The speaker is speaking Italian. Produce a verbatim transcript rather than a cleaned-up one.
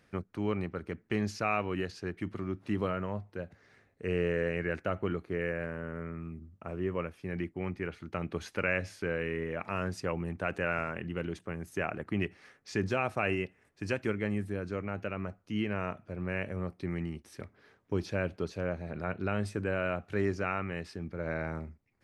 notturni perché pensavo di essere più produttivo la notte e in realtà quello che eh, avevo alla fine dei conti era soltanto stress e ansia aumentate a livello esponenziale. Quindi se già fai, se già ti organizzi la giornata la mattina, per me è un ottimo inizio. Poi certo, c'è la- l'ansia da pre-esame è sempre